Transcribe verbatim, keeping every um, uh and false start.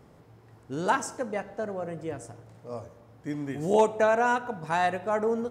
last ब्यात्तर वरां जी आसा, वोटराक भायर काडून